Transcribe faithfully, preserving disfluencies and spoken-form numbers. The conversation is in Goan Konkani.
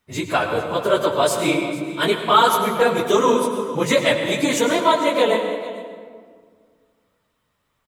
म्हजीं कागदपत्रां तपासलीं आनी पांच मिण्टां भितरूच म्हजें ऍप्लिकेशनूय मान्य केलें.